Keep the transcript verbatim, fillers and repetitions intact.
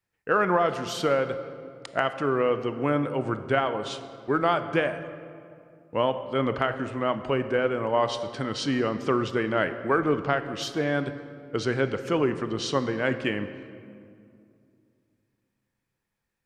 Aaron Rodgers said after uh, the win over Dallas, "We're not dead." Well, then the Packers went out and played dead and lost to Tennessee on Thursday night. Where do the Packers stand as they head to Philly for the Sunday night game?